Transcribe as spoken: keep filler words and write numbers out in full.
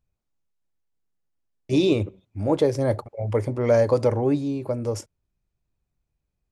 Y muchas escenas, como por ejemplo la de Coto Ruggi cuando...